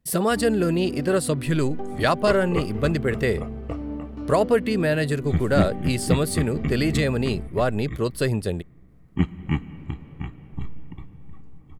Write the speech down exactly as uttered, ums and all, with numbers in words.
సమాజంలోని ఇతర సభ్యులు వ్యాపారాన్ని ఇబ్బంది పెడితే, ప్రాపర్టీ మేనేజర్కు కూడా ఈ సమస్యను తెలియజేయమని వారిని ప్రోత్సహించండి.